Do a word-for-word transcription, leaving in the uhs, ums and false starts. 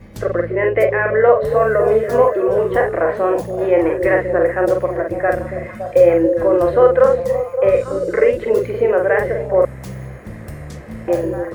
Nuestro presidente AMLO son lo mismo y mucha razón tiene. Gracias, Alejandro, por platicar eh, con nosotros. Eh, Rich, muchísimas gracias por... Eh,